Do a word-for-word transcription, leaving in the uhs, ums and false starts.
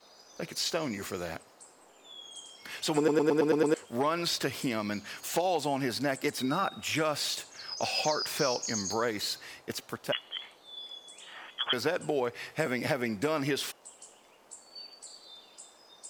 They could stone you for that. So when the runs to him and falls on his neck, it's not just a heartfelt embrace, it's protection. Because that boy, having having done his